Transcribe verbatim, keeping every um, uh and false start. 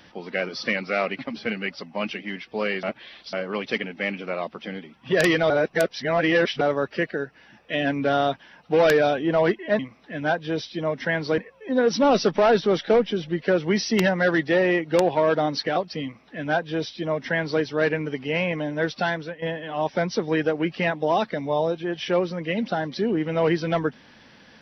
is a guy that stands out. He comes in and makes a bunch of huge plays. Uh, really taking advantage of that opportunity. Yeah, you know, that got the air out of our kicker. And, uh, boy, uh, you know, and, and that just, you know, translates. You know, it's not a surprise to us coaches because we see him every day go hard on scout team. And that just, you know, translates right into the game. And there's times in, offensively that we can't block him. Well, it, it shows in the game time, too, even though he's a number